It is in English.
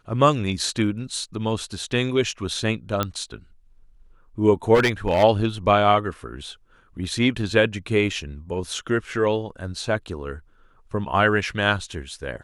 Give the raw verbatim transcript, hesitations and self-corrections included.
Among these students, the most distinguished was Saint Dunstan, who, according to all his biographers, received his education, both scriptural and secular, from Irish masters there.